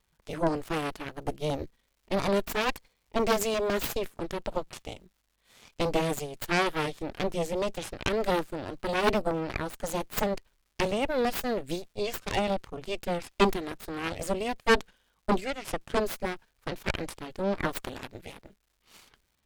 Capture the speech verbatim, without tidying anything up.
Die hohen Feiertage beginnen, in eine Zeit, in der sie massiv unter Druck stehen, in der sie zahlreichen antisemitischen Angriffen und Beleidigungen ausgesetzt sind, erleben müssen, wie Israel politisch international isoliert wird und jüdische Künstler von Veranstaltungen ausgeladen werden.